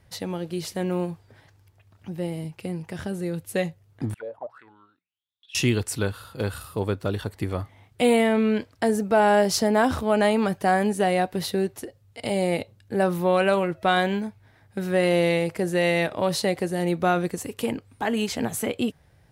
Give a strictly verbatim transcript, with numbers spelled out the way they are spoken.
שמרגיש לנו, וכן, ככה זה יוצא. ואיך מתחיל שיר אצלך? איך עובד תהליך הכתיבה? אז בשנה האחרונה עם מתן זה היה פשוט לבוא לאולפן, וכזה, או שכזה אני באה וכזה, כן, בא לי שנעשה איקס.